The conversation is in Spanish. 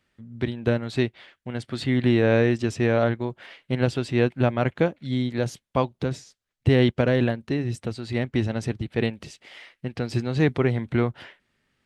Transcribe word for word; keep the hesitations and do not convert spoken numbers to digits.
brinda, no sé, unas posibilidades, ya sea algo en la sociedad, la marca y las pautas de ahí para adelante de esta sociedad empiezan a ser diferentes. Entonces, no sé, por ejemplo,